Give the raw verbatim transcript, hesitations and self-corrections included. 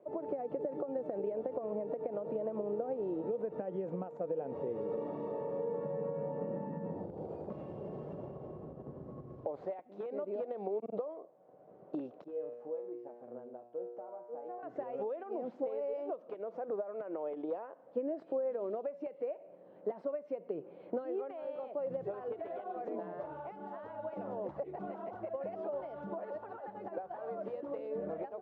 Porque hay que ser condescendiente con gente que no tiene mundo y... Los detalles más adelante. O sea, ¿quién no tiene mundo? ¿Y quién fue, Luisa Fernanda? ¿Tú estabas ahí? ¿Estabas ahí? ¿Fueron ustedes fue? los que no saludaron a Noelia? ¿Quiénes fueron? ¿O B siete? Las O B siete. No, yo no soy de Palma. Ah, bueno. Por eso, por eso no las O B siete.